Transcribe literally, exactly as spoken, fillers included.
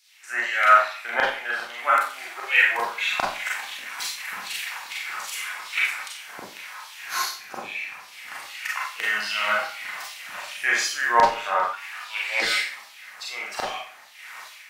the, uh, the mechanism. You want to see the way it works. Is, uh, there's three rollers on. Two on the top.